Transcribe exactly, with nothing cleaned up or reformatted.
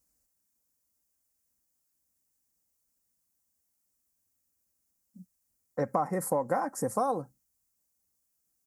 É para refogar que você fala?